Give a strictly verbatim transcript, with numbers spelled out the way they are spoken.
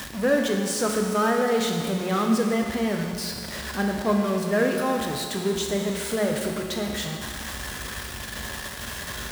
Virgins suffered violation from the arms of their parents and upon those very altars to which they had fled for protection.